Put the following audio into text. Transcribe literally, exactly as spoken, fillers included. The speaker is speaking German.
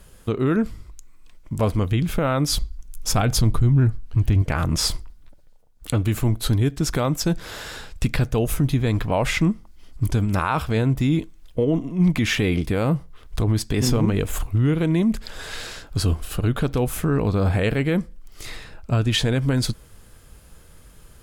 Öl, was man will für eins, Salz und Kümmel und den Gans. Und wie funktioniert das Ganze? Die Kartoffeln, die werden gewaschen und danach werden die ungeschält, ja. Darum ist es besser, mhm. wenn man ja frühere nimmt, also Frühkartoffel oder heurige. Äh, die schneidet man in so